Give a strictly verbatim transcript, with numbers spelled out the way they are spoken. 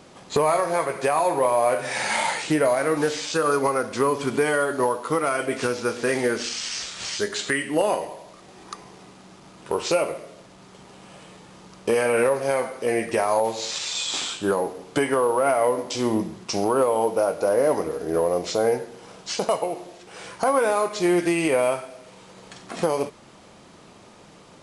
So I don't have a dowel rod. You know, I don't necessarily want to drill through there, nor could I, because the thing is six feet long, or seven. And I don't have any dowels, you know, bigger around to drill that diameter, you know what I'm saying? So I went out to the, uh, you know, the